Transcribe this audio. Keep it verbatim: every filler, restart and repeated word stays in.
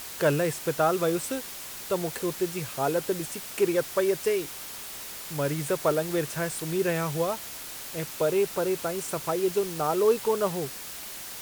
काल्ह इस्पताल वयुसि त मूंखे उते जी हालत ॾिसी किरियत पई अचे। मरीज़ पलंग विर्छाए सुम्ही रहिया हुआ ऐं परे-परे ताईं सफ़ाईअ जो नालो ई कोन हो।